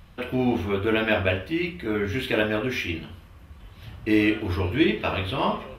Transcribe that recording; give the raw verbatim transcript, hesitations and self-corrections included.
On trouve de la mer Baltique jusqu'à la mer de Chine. Et aujourd'hui, par exemple,